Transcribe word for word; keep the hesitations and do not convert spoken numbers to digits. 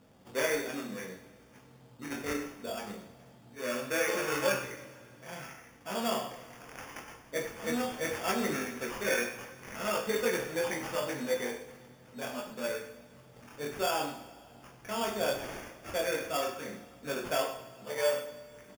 Very unrelated. You can taste the onion. Yeah, very unrelated. I don't know. It's, it's, no. it's onion like this. I don't know, it tastes like it's missing something to make it that much better. It's um kind of like a better salad thing. You know, the salt, like a